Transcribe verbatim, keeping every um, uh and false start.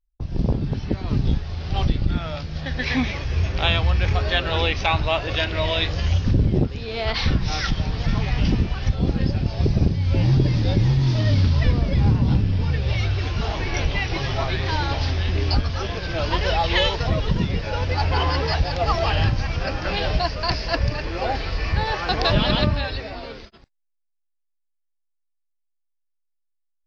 Nodding. No. I wonder if that General Lee sounds like the General Lee. Yeah.